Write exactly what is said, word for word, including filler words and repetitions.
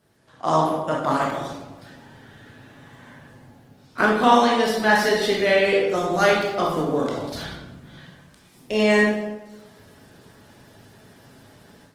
of the Bible. I'm calling this message today, The Light of the World. And